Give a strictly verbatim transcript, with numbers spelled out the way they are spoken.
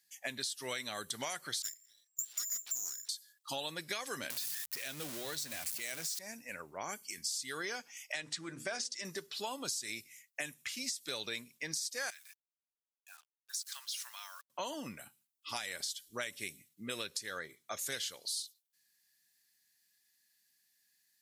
and destroying our democracy. The signatories call on the government to end the wars in Afghanistan, in Iraq, in Syria, and to invest in diplomacy and peace building instead. Now, this comes from our own highest-ranking military officials.